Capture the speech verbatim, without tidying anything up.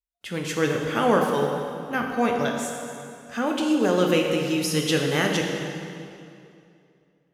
to ensure they're powerful, not pointless. How do you elevate the usage of an adjective?